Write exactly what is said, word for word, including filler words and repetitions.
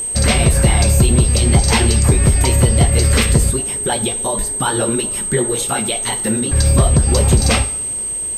Dance, dance, see me in the alley creek. Taste of that is crystal sweet. Flying orbs follow me. Bluish fire after me. Fuck what you fuck.